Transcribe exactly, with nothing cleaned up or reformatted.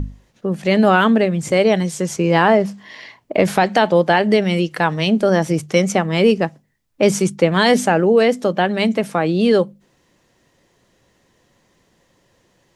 sufriendo hambre, miseria, necesidades, eh, falta total de medicamentos, de asistencia médica. El sistema de salud es totalmente fallido.